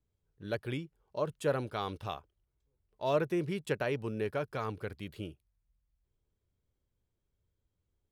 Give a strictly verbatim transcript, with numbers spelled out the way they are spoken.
لکڑی اور چرم کام تھا۔ عورتیں بھی چٹائی بننے کا کام کرتی تھیں۔